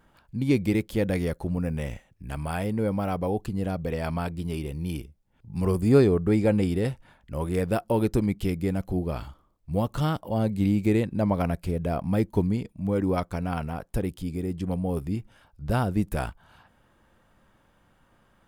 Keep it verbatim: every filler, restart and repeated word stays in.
niĩ ngĩrĩ kĩanda gĩaku mũnene, na maĩ nĩwe maramba gũkinyĩra mbere ya manginyĩire niĩ. Mũrũthi ũyũ ndũiganĩire na ũgĩetha o gĩtũmi kĩngĩ na kuga. Mwaka wa ngiri igĩrĩ na magana kenda ma ikũmi mweri wa kanana tarĩki igĩrĩ Jumamothi thaa thita